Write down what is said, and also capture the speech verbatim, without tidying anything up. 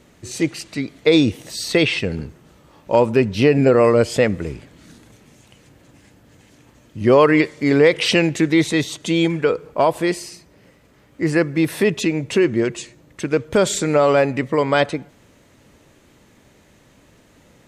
sixty-eighth session of the General Assembly. Your election to this esteemed office is a befitting tribute to the personal and diplomatic